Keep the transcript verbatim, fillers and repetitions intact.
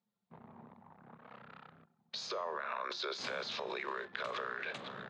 Sauron successfully recovered.